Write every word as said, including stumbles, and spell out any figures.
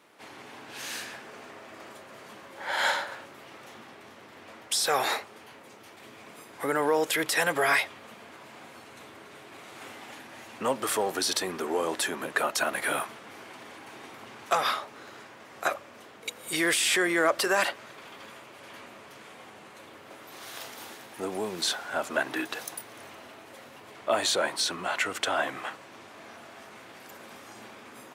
So, we're gonna roll through Tenebrae. Not before visiting the royal tomb at Cartanica. Oh, uh, you're sure you're up to that? The wounds have mended. Eyesight's a matter of time.